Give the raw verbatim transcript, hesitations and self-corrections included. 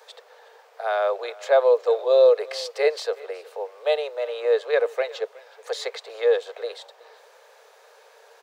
Uh, we traveled the world extensively for many, many years. We had a friendship for sixty years at least.